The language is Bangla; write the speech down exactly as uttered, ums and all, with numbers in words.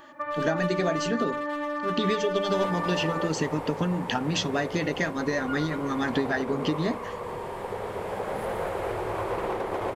তো গ্রামের দিকে বাড়ি ছিল তো তো টিভি চলতো না তখন, বন্ধ ছিল। তো সে তখন ঠাম্মি সবাইকে ডেকে আমাদের, আমি এবং আমার দুই ভাই বোনকে নিয়ে